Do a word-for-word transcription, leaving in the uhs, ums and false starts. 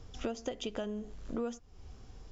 roasted chicken roast